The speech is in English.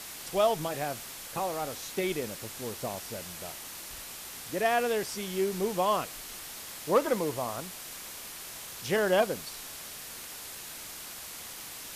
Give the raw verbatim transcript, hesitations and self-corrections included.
twelve might have Colorado State in it before it's all said and done. Get out of there, C U. Move on. We're going to move on. Jared Evans.